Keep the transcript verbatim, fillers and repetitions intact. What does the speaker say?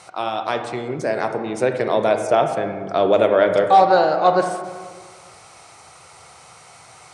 Uh, iTunes and Apple Music and all that stuff and uh, whatever other... All the... All the